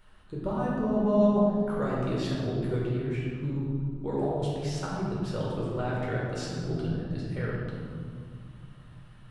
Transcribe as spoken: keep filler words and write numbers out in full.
"Good-bye, Bobo!" cried the assembled courtiers, who were almost beside themselves with laughter at the simpleton and his errand.